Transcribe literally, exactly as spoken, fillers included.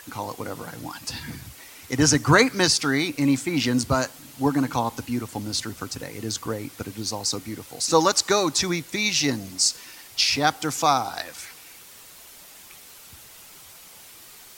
call it whatever I want. It is a great mystery in Ephesians, but we're going to call it the beautiful mystery for today. It is great, but it is also beautiful. So let's go to Ephesians chapter five.